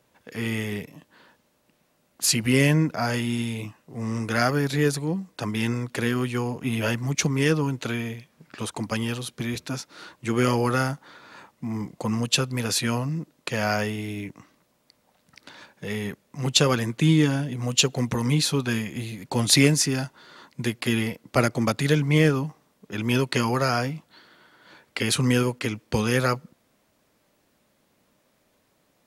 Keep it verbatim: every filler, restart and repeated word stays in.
Eh, si bien hay un grave riesgo, también creo yo, y hay mucho miedo entre los compañeros periodistas, yo veo ahora mm, con mucha admiración que hay eh, mucha valentía y mucho compromiso de, y conciencia de que para combatir el miedo, el miedo que ahora hay, que es un miedo que el poder ha